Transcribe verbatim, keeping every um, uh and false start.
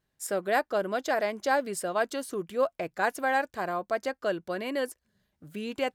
सगळ्या कर्मचाऱ्यांच्या विसवाच्यो सुटयो एकाच वेळार थारावपाचे कल्पनेनच वीट येता.